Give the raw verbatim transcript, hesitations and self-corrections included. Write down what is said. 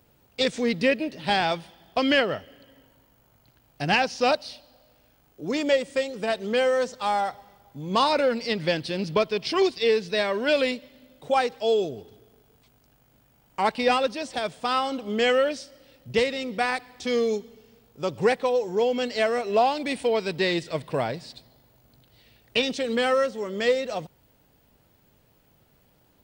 if we didn't have a mirror. And as such, we may think that mirrors are modern inventions, but the truth is they are really quite old. Archaeologists have found mirrors dating back to the Greco-Roman era, long before the days of Christ. Ancient mirrors were made of